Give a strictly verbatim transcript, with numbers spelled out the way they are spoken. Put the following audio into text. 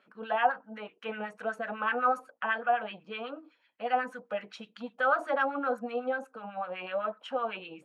de que nuestros hermanos Álvaro y Jane eran súper chiquitos, eran unos niños como de ocho y